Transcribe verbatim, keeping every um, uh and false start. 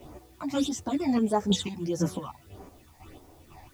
Und welche spannenden Sachen schweben dir so vor?